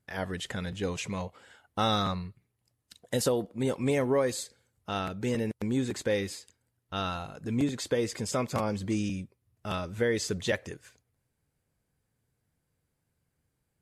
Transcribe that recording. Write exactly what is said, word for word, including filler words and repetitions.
average kind of Joe Schmo. Um, and so me, me and Royce, uh, being in the music space, uh, the music space can sometimes be, uh, very subjective.